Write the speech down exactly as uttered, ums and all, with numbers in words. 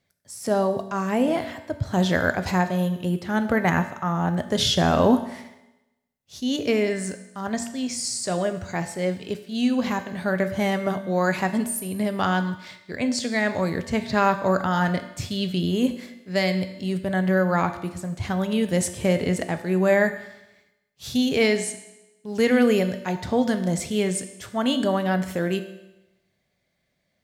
So I had the pleasure of having Eitan Bernath on the show. He is honestly so impressive. If you haven't heard of him or haven't seen him on your Instagram or your TikTok or on T V, then you've been under a rock, because I'm telling you, this kid is everywhere. He is literally, and I told him this, he is twenty going on thirty